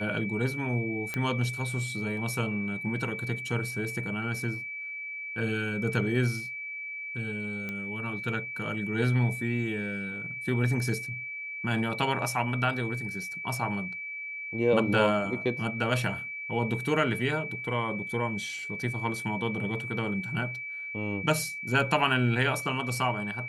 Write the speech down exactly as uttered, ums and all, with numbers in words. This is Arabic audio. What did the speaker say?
الجوريزم، وفي مواد مش تخصص زي مثلا كمبيوتر اركتكتشر، ستاتستيك اناليسيز، داتابيز. وانا قلت لك الجوريزم، وفي آه، في اوبريتنج سيستم. يعني يعتبر اصعب ماده عندي اوبريتنج سيستم، اصعب ماده. يا ماده الله، ليه كده؟ ماده بشعه. هو الدكتوره اللي فيها دكتوره دكتوره مش لطيفه خالص في موضوع الدرجات وكده والامتحانات. امم. بس زائد طبعا اللي هي اصلا ماده صعبه يعني. حتى